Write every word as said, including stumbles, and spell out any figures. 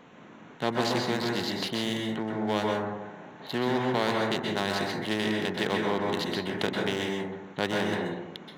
Number sequence is T two one zero five eight nine six J and date of birth is twenty-third May nineteen ninety.